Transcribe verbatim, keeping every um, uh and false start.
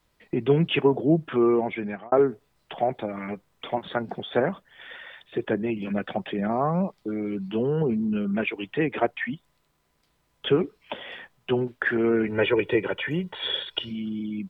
et donc qui regroupe euh, en général trente à trente-cinq concerts. Cette année, il y en a trente et un, euh, dont une majorité est gratuite. Donc, euh, une majorité est gratuite, ce qui